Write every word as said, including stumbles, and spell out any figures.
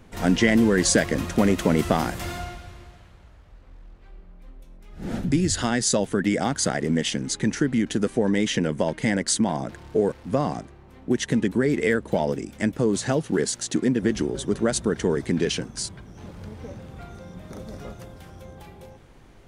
on January second, twenty twenty-five. These high sulfur dioxide emissions contribute to the formation of volcanic smog, or V O G, which can degrade air quality and pose health risks to individuals with respiratory conditions.